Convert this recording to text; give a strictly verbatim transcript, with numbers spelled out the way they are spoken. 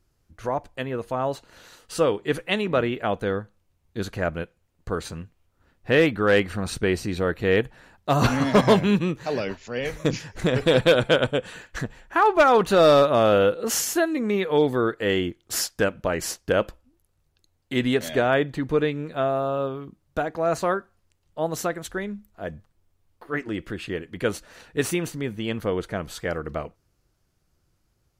drop any of the files. So if anybody out there is a cabinet person, hey, Greg from Spacey's Arcade. Um, Hello, friend. How about uh, uh, sending me over a step-by-step idiot's yeah. guide to putting uh, backglass art on the second screen? I'd greatly appreciate it, because it seems to me that the info is kind of scattered about.